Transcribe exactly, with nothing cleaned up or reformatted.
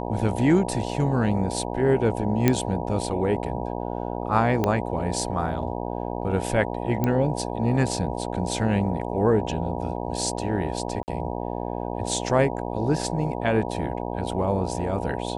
With a view to humoring the spirit of amusement thus awakened, I likewise smile, but affect ignorance and innocence concerning the origin of the mysterious ticking, and strike a listening attitude as well as the others.